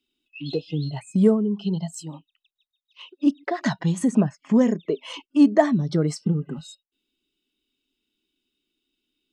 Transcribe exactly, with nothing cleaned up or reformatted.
de generación en generación, y cada vez es más fuerte y da mayores frutos.